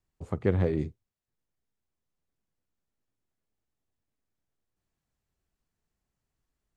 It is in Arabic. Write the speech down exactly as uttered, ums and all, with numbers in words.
فاكرها ايه؟